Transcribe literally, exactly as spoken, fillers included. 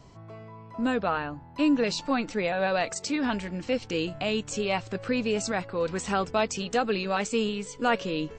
Mobile. English zero point three hundred by two hundred fifty, A T F. The previous record was held by T W I Cs, Likey.